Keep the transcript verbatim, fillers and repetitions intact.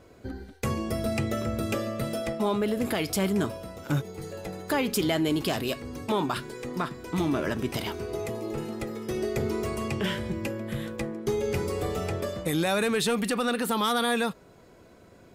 മോൻ വല്ലതും കഴിച്ചായിരുന്നോ? കഴിച്ചില്ല എന്ന് എനിക്കറിയാം. മോൻ വാ വാ, മോമ്മ വിളമ്പിത്തരാം. എല്ലാവരെയും വിഷമിപ്പിച്ചപ്പോ നിനക്ക് സമാധാനമല്ലോ.